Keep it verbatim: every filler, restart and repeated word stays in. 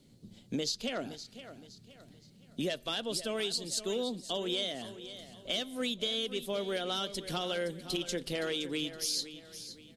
Miss Kara, you have Bible stories in school? Oh, yeah. Every day before we're allowed to color, Teacher Carrie reads